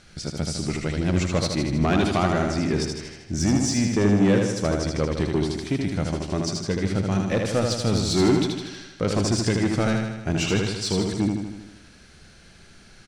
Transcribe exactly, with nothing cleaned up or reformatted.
ist etwas zu besprechen. Herr Buschkowski, meine Frage an Sie ist, sind Sie denn jetzt, weil Sie, glaube ich, der größte Kritiker von Franziska Giffey waren, etwas versöhnt bei Franziska Giffey, einen Schritt zurück